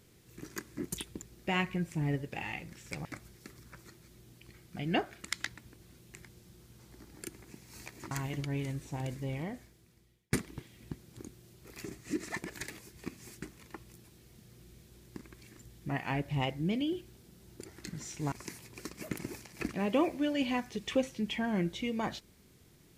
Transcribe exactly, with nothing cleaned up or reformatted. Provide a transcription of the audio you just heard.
back inside of the bag. So my Nook, hide right inside there. My iPad mini, slide. And I don't really have to twist and turn too much.